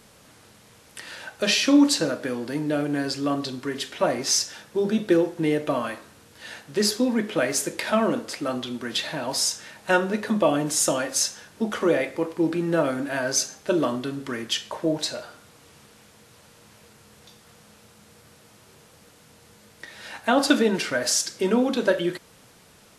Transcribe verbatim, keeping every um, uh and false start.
A shorter building known as London Bridge Place will be built nearby. This will replace the current London Bridge House, and the combined sites will create what will be known as the London Bridge Quarter. Out of interest, in order that you